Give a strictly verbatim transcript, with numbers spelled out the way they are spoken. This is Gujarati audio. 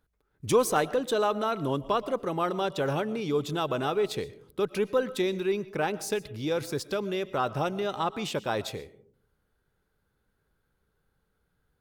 જો સાયકલ ચલાવનાર નોંધપાત્ર પ્રમાણમાં ચઢાણની યોજના બનાવે છે, તો ટ્રિપલ ચેનરિંગ ક્રેન્કસેટ ગિયર સિસ્ટમને પ્રાધાન્ય આપી શકાય છે.